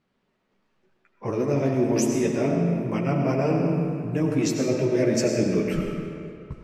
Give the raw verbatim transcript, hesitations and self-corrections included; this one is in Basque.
Ordenagailu guztietan, banan-banan, neuk instalatu behar izaten dut.